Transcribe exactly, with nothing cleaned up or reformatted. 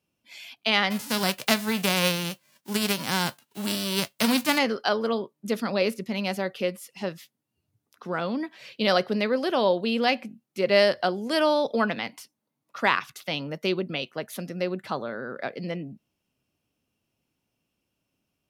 And so like every day leading up, we, and we've done it a little different ways depending as our kids have grown. You know, like when they were little, we like did a, a little ornament craft thing that they would make, like something they would color, and then